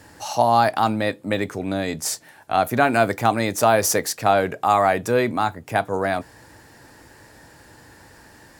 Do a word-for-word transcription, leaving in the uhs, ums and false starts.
high unmet medical needs. Uh, if you don't know the company, it's A S X code R A D, market cap around